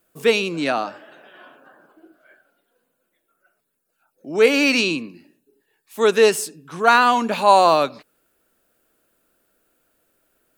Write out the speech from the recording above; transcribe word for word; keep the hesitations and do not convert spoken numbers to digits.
Pennsylvania. Waiting for this groundhog